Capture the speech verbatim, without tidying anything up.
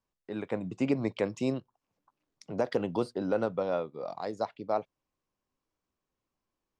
اللي كانت بتيجي من الكانتين. ده كان الجزء اللي انا ب... ب- عايز احكي بقى